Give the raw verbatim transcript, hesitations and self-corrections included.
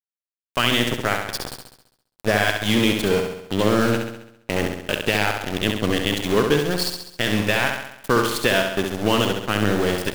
financial practices that you need to learn and adapt and implement into your business. And that first step is one of the primary ways that